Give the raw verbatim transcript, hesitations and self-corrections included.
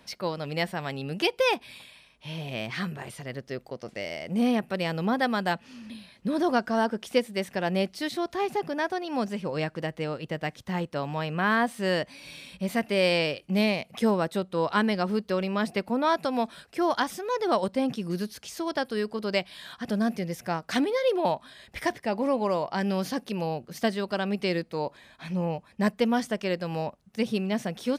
志向の皆様に向けて、えー、販売されるということでね、やっぱりあのまだまだ喉が渇く季節ですから、熱中症対策などにもぜひお役立てをいただきたいと思います。えさてね、今日はちょっと雨が降っておりまして、この後も今日明日まではお天気ぐずつきそうだということで、あとなんていうんですか、雷もピカピカゴロゴロ、あのさっきもスタジオから見ているとあの鳴ってましたけれども、ぜひ皆さん気を